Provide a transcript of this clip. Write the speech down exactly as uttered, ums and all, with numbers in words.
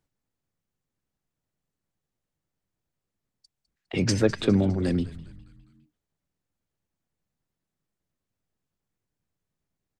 Exactement, mon ami.